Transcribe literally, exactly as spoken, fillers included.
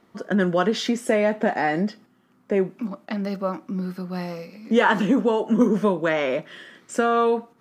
And then what does she say at the end? They And they won't move away. Yeah, they won't move away. So